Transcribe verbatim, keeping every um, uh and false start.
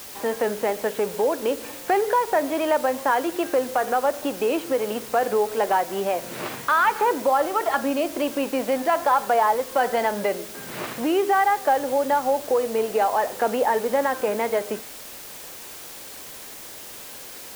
Film censorship board ने फिल्मकार संजय लीला बंसाली की फिल्म पद्मावत की देश में रिलीज पर रोक लगा दी है। आज है बॉलीवुड अभिनेत्री प्रीति जिंटा का बयालीसवां जन्मदिन। वीर ज़ारा, कल हो ना हो, कोई मिल गया और कभी अलविदा ना कहना जैसी